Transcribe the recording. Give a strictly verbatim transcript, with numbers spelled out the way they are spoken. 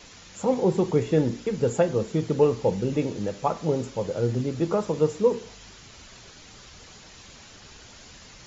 Some also question if the site was suitable for building in apartments for the elderly because of the slope.